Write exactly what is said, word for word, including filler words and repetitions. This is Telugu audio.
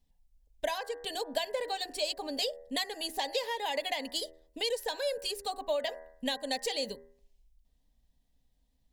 ప్రాజెక్టును గందరగోళం చేయకముందే నన్ను మీ సందేహాలు అడగడానికి మీరు సమయం తీసుకోకపోవడం నాకు నచ్చలేదు.